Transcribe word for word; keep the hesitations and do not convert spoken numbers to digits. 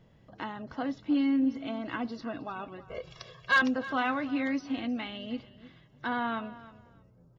um, clothespins, and I just went wild with it. Um, the flower here is handmade. Um,